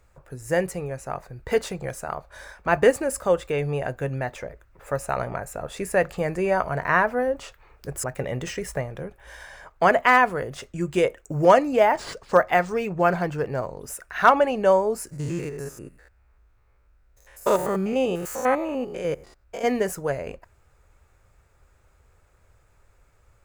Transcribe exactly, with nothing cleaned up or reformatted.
presenting yourself and pitching yourself. My business coach gave me a good metric for selling myself. She said, Candia, on average, it's like an industry standard. On average, you get one yes for every one hundred no's. How many no's do you? So for me, framing it in this way,